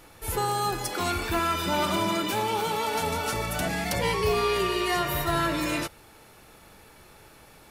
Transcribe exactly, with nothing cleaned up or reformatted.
כל כך העונות, תני יפה היא